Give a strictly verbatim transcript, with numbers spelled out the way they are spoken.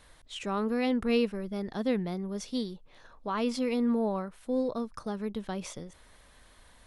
Stronger and braver than other men was he, wiser and more full of clever devices.